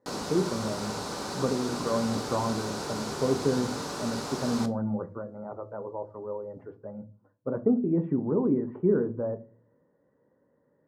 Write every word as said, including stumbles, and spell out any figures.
chasing him, but it was growing stronger and coming closer, and it's becoming more and more threatening. I thought that was also really interesting. But I think the issue really is here is that